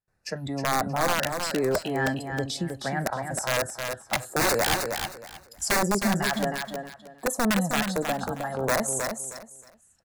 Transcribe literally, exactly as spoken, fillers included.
Jindula Motor two and the Chief Brand Officer of Folia. So as you can imagine, this woman has actually been on my list